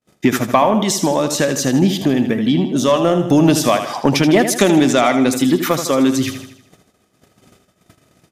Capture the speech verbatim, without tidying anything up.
Wir verbauen die Small Cells ja nicht nur in Berlin, sondern bundesweit. Und schon jetzt können wir sagen, dass die Litfaßsäule sich